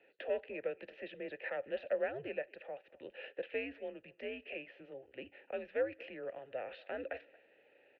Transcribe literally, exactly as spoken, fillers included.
talking about the decision made at Cabinet around the elective hospital that phase one would be day cases only. I was very clear on that, and I